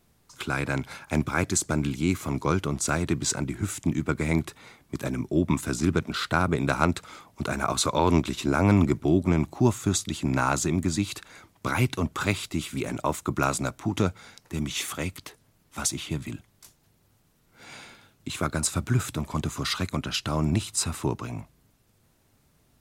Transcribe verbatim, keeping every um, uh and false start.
Kleidern, ein breites Bandelier von Gold und Seide bis an die Hüften übergehängt, mit einem oben versilberten Stabe in der Hand und einer außerordentlich langen, gebogenen, kurfürstlichen Nase im Gesicht, breit und prächtig wie ein aufgeblasener Puter, der mich fragt, was ich hier will. Ich war ganz verblüfft und konnte vor Schreck und Erstaunen nichts hervorbringen.